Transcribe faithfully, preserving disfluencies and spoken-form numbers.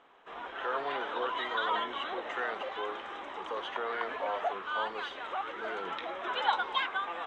Carwin is working on a musical transport with Australian author Thomas Lynn.